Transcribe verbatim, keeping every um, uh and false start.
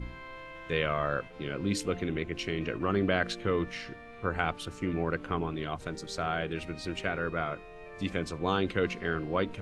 They are, you know, at least looking to make a change at running backs coach, perhaps a few more to come on the offensive side. There's been some chatter about defensive line coach Aaron White